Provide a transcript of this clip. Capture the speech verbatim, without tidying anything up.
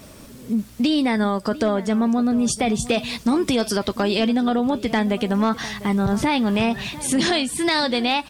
リーナのことを邪魔者にしたりして、なんてやつだとかやりながら思ってたんだけども、あの、最後ね、すごい素直でね、